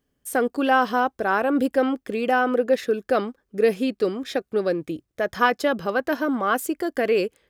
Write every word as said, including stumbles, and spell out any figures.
सङ्कुलाः प्रारम्भिकं क्रीडामृगशुल्कं ग्रहीतुं शक्नुवन्ति, तथा च भवतः मासिक करे